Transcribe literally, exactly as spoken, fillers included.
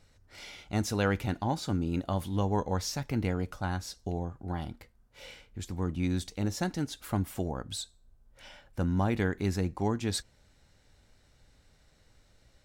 Ancillary can also mean of lower or secondary class or rank. Here's the word used in a sentence from Forbes. The mitre is a gorgeous